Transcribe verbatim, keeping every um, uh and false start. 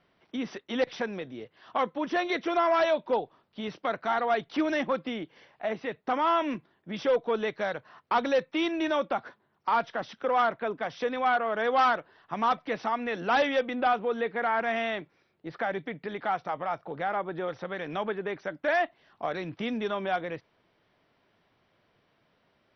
इस इलेक्शन में दिए, और पूछेंगे चुनाव आयोग को कि इस पर कार्रवाई क्यों नहीं होती। ऐसे तमाम विषयों को लेकर अगले तीन दिनों तक, आज का शुक्रवार, कल का शनिवार और रविवार, हम आपके सामने लाइव ये बिंदास बोल लेकर आ रहे हैं। इसका रिपीट टेलीकास्ट आप रात को ग्यारह बजे और सवेरे नौ बजे देख सकते हैं। और इन तीन दिनों में अगर